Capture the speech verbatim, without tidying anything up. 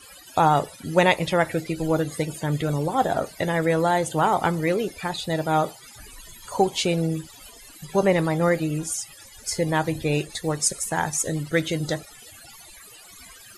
uh, when I interact with people, what are the things that I'm doing a lot of? And I realized, wow, I'm really passionate about coaching women and minorities to navigate towards success and bridging different